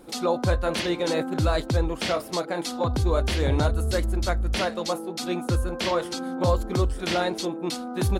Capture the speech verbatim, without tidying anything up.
Flow-Patterns regeln, ey, vielleicht, wenn du schaffst, mal keinen Schrott zu erzählen. Hattest sechzehn Takte Zeit, doch was du bringst, ist enttäuschend. Nur ausgelutschte Lines und ein Diss mit